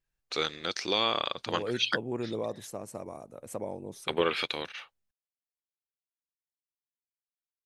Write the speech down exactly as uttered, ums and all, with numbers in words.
نطلع طبعا هو ايه مفيش حاجة. الطابور اللي بعده الساعة سبعة ده، سبعة ونص طابور ده؟ الفطار.